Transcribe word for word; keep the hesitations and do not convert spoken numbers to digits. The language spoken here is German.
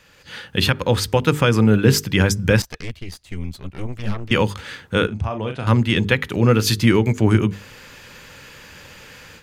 Ich habe auf Spotify so eine Liste, die heißt Best achtziger Tunes und irgendwie haben die auch, äh, ein paar Leute haben die entdeckt, ohne dass ich die irgendwo